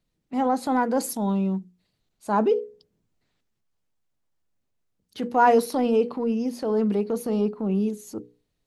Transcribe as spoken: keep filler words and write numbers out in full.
relacionado a sonho, sabe? Tipo, ah, eu sonhei com isso, eu lembrei que eu sonhei com isso.